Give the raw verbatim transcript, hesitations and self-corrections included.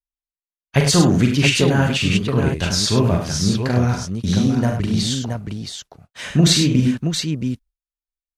Ať jsou vytištěná či nikoli, ta slova vznikala jí na blízku. Musí být, musí být